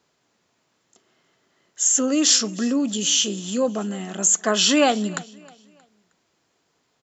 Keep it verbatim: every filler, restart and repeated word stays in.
слышу блюдище ебаное расскажи анекдот